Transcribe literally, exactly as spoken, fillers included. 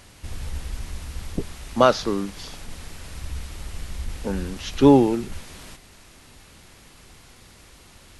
muscles, um, stool,